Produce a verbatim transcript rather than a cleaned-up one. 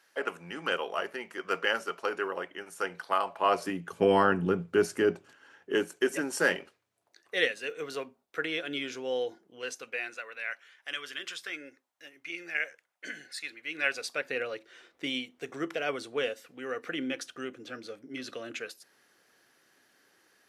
Kind of new metal. I think the bands that played there were like Insane Clown Posse, Korn, Limp Bizkit. It's it's yeah. insane. It is. It, it was a pretty unusual list of bands that were there, and it was an interesting being there. Excuse me, being there as a spectator. Like the the group that I was with, we were a pretty mixed group in terms of musical interests.